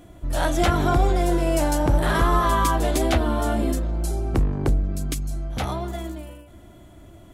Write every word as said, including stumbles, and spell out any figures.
'Cause you're holding me up. I really want you.